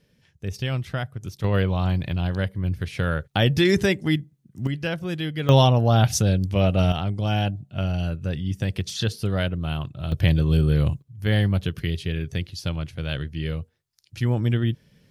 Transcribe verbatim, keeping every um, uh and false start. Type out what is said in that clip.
They stay on track with the storyline, and I recommend for sure. I do think we we definitely do get a lot of laughs in, but uh, I'm glad uh, that you think it's just the right amount, uh, Panda Lulu. Very much appreciated. Thank you so much for that review. If you want me to read